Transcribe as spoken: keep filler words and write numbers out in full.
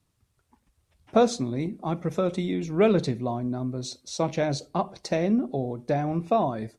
Personally, I prefer to use relative line numbers, such as up ten or down five.